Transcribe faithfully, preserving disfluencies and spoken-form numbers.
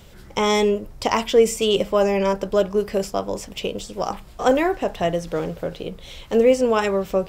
and to actually see if whether or not the blood glucose levels have changed as well. A neuropeptide is a Bruin protein, and the reason why we're focusing